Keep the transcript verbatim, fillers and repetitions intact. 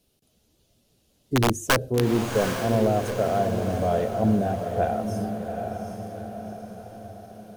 It is separated from Unalaska Island by Umnak Pass.